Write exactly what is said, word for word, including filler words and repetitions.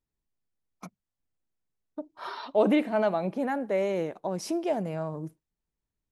어딜 가나 많긴 한데, 어, 신기하네요.